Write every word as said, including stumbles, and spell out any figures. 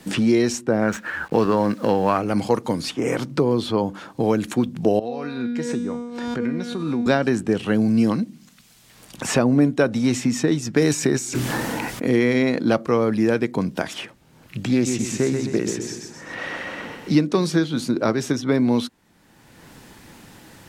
fiestas o, don, o a lo mejor conciertos o, o el fútbol, qué sé yo. Pero en esos lugares de reunión se aumenta dieciséis veces eh, la probabilidad de contagio. dieciséis veces. Y entonces pues, a veces vemos